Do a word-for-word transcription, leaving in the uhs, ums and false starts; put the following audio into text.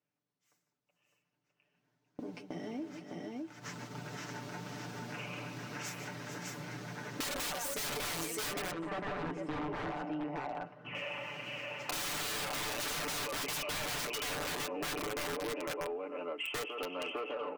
Okay, okay. Do you have? An assistant